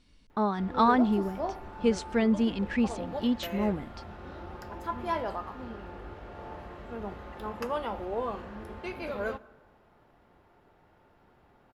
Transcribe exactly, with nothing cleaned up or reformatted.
On, on he went, his frenzy increasing each moment. 차 피하려다가. 그래서 그냥 그러냐고. 뛸길 그래.